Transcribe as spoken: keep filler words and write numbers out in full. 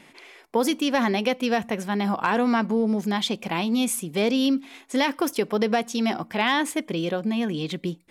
pozitívach a negatívach tzv. Aromaboomu v našej krajine si verím, s ľahkosťou podebatíme o kráse prírodnej liečby.